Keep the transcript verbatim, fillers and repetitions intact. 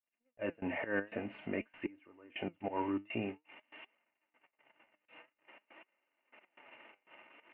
as inheritance makes these relations more routine.